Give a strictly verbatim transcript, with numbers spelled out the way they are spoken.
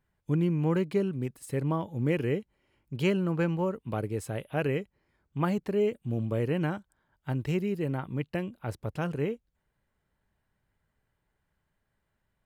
ᱩᱱᱤ ᱢᱚᱲᱮᱜᱮᱞ ᱢᱤᱛ ᱥᱮᱨᱢᱟ ᱩᱢᱮᱨ ᱨᱮ ᱜᱮᱞ ᱱᱚᱵᱷᱮᱢᱵᱚᱨ ᱵᱟᱨᱜᱮᱥᱟᱭ ᱟᱨᱮ ᱢᱟᱹᱦᱤᱛᱨᱮ ᱢᱩᱢᱵᱟᱭ ᱨᱮᱱᱟᱜ ᱟᱱᱫᱷᱮᱨᱤ ᱨᱮᱱᱟᱜ ᱢᱤᱫᱴᱟᱝ ᱦᱟᱥᱯᱟᱛᱟᱞ ᱨᱮ